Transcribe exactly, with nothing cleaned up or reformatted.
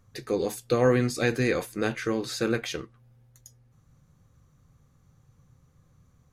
Critical of Darwin's idea of natural selection.